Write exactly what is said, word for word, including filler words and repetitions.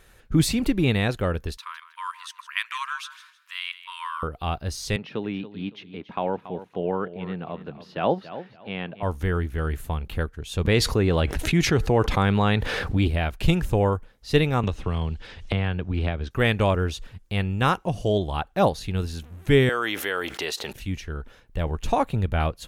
who seem to be in Asgard at this time, are his granddaughters. They are uh, essentially each a powerful Thor in and of themselves, and are very, very fun characters. So basically, like the future Thor timeline, we have King Thor sitting on the throne, and we have his granddaughters, and not a whole lot else. You know, this is very, very distant future that we're talking about, so